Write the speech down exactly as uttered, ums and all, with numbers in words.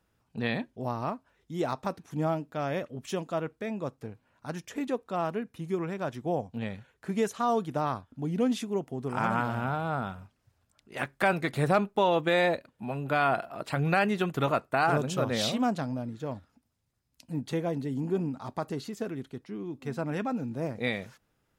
네. 와 이 아파트 분양가의 옵션가를 뺀 것들 아주 최저가를 비교를 해가지고 네. 그게 사억이다. 뭐 이런 식으로 보도를 아, 하는 거예요. 약간 그 계산법에 뭔가 장난이 좀 들어갔다는 그렇죠. 거네요. 심한 장난이죠. 제가 이제 인근 아파트의 시세를 이렇게 쭉 계산을 해봤는데 네.